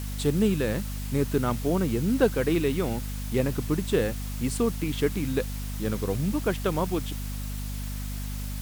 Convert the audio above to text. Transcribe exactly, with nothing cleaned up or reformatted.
சென்னையில நேத்து நான் போன எந்த கடையிலயும் எனக்கு பிடிச்ச இசோட் டீ ஷர்ட் இல்ல, எனக்கு ரொம்ப கஷ்டமா போச்சு.